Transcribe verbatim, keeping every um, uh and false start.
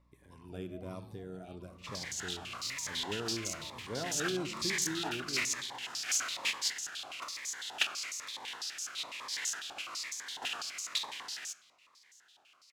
and laid it out there out of that chapter of where we are. Well, it is to be, it is.